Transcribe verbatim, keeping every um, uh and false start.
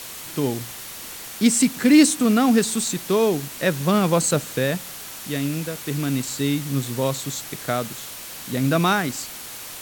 E se Cristo não ressuscitou, é vã a vossa fé, e ainda permaneceis nos vossos pecados. E ainda mais,